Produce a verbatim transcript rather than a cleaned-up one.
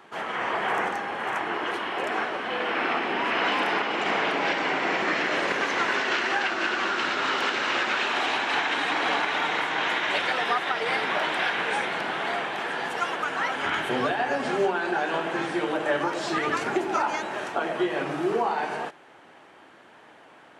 Well, that is one I don't think you'll ever see again. What?